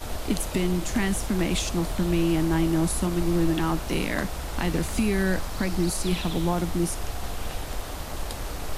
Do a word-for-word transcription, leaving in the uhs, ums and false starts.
It's been transformational for me, and I know so many women out there either fear pregnancy, have a lot of mis